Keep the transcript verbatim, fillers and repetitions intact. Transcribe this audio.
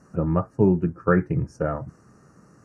A muffled grating sound.